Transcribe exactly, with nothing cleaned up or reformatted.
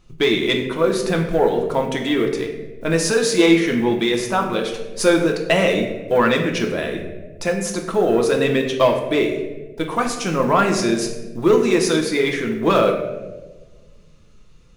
B. In close temporal contiguity, an association will be established so that A, or an image of A, tends to cause an image of B. The question arises, will the association work